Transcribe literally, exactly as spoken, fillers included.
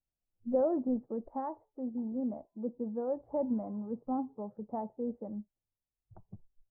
Villages were taxed as a unit, with the village headman responsible for taxation.